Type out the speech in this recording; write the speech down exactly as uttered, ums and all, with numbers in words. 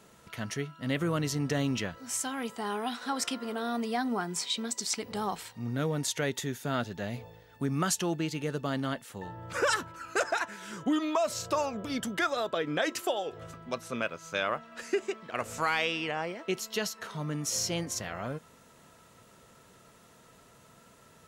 country, and everyone is in danger. Sorry, Thara. I was keeping an eye on the young ones. She must have slipped off. No one stray too far today. We must all be together by nightfall. We must all be together by nightfall. What's the matter, Sarah? Not afraid, are you? It's just common sense, Arrow.